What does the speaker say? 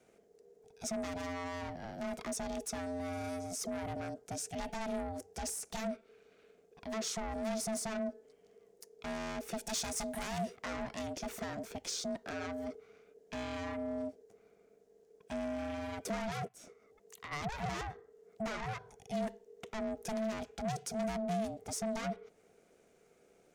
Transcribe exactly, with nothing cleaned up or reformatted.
sånn der, altså litt sånn småromantisk, litt erotiske versjoner, sånn som uh, Fifty Shades of Grey er jo egentlig fanfiction av um, uh, Twilight. Er det det? Det er jo gjort om til noe helt nytt, men det begynte som det.